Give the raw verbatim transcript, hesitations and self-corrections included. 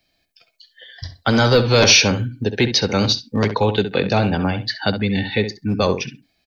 Another version, "The Pizza Dance", recorded by Dynamite, had been a hit in Belgium.